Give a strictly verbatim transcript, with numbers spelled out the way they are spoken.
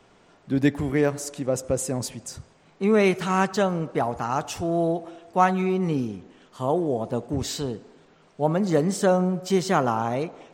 de découvrir ce qui va se passer ensuite. 因为它正表达出关于你和我的故事，我们人生接下来